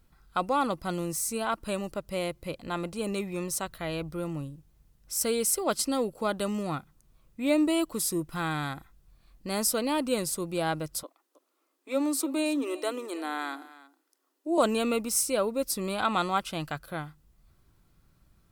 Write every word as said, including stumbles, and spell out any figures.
Abo anopa no nsia apae mu pepeepe na mede ene wiem sakrae bremu yi. Sɛ yesi wɔkyena wuku adamu a, wiem be kusu paa. Nanso ne ade nso bia beto. Wiem nso be nyinu da no nyinaa. Wo nneɛma bi si a wobetumi ama no atwen kakra.